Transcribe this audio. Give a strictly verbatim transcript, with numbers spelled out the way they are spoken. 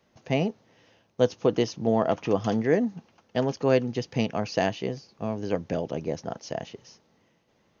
paint. Let's put this more up to one hundred. And let's go ahead and just paint our sashes. Oh, these are belt, I guess, not sashes.